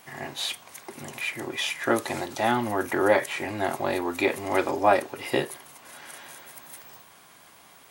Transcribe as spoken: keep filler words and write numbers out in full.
Let's make sure we stroke in the downward direction, that way we're getting where the light would hit.